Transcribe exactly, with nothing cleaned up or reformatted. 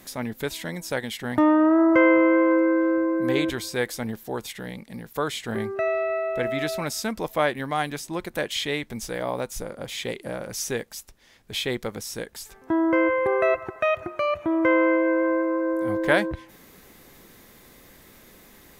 on your fifth string and second string, major six on your fourth string and your first string. But if you just want to simplify it in your mind, just look at that shape and say, oh, that's a, a, shape, uh, a sixth, the shape of a sixth. Okay?